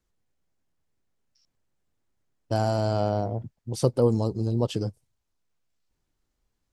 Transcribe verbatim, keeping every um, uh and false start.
ده انبسطت أوي الم- من الماتش ده.